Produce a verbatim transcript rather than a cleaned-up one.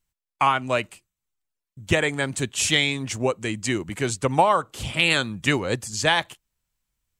on like getting them to change what they do, because DeMar can do it. Zach